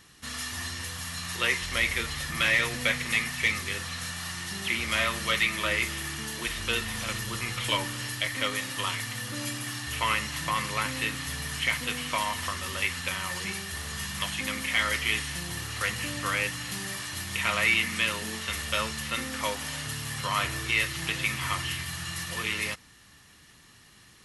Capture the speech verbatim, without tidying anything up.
Lacemaker's male beckoning fingers, female wedding lace, whispers of wooden clogs echo in black, fine spun lattice chattered far from a lace dowry, Nottingham carriages, French threads, Calais in mills and belts and cogs drive ear-splitting hush, oily